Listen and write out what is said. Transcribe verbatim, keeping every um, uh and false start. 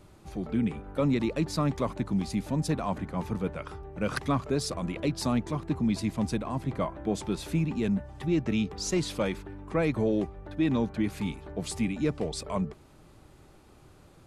voldoen nie, kan jy die Uitsaai-Klagtekommissie van Suid-Afrika verwittig. Rig klagtes aan die Uitsaai-Klagtekommissie van Suid-Afrika, posbus vier een twee drie ses vyf, Craig Hall twee nul twee vier, of stuur 'n e-pos aan